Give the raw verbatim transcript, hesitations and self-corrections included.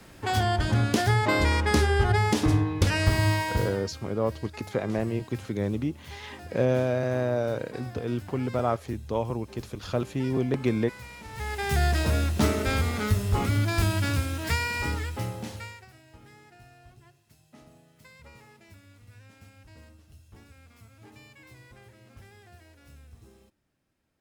آه، اسمه ايه دوت، والكتف امامي وكتف جانبي. آه، الد- البول بلعب في الظهر والكتف الخلفي والليج الليج.